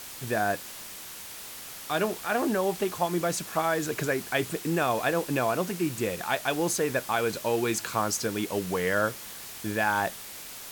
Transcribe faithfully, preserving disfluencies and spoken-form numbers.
that I don't I don't know if they caught me by surprise, because I, I no I don't no I don't think they did. I, I will say that I was always constantly aware that